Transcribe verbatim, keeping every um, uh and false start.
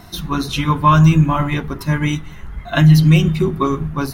was Giovanni Maria Botteri, and his main pupil was